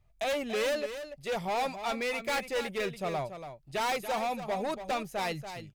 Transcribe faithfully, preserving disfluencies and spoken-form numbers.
एहि लेल जे हम अमेरिका चलि गेल छलहुँ, जाहि सँ हम बहुत तमसायल छी।